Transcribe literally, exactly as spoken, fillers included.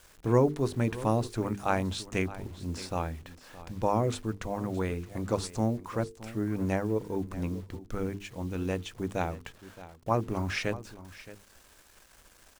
The rope was made fast to an iron staple inside. The bars were torn away, and Gaston crept through a narrow opening to perch on the ledge without, while Blanchette